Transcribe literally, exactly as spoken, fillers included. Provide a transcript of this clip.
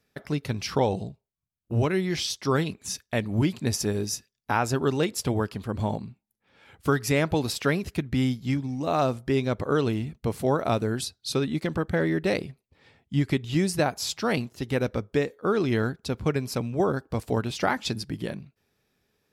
directly control what are your strengths and weaknesses as it relates to working from home. For example, the strength could be you love being up early before others so that you can prepare your day. You could use that strength to get up a bit earlier to put in some work before distractions begin.